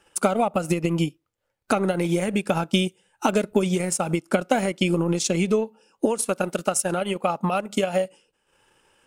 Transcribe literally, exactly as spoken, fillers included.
पुरस्कार वापस दे देंगी। कंगना ने यह भी कहा कि अगर कोई यह साबित करता है कि उन्होंने शहीदों और स्वतंत्रता सेनानियों का अपमान किया है